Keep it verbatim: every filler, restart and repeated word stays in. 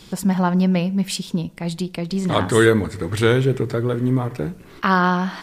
To jsme hlavně my, my všichni, každý, každý z nás. A to je moc dobře, že to takhle vnímáte. A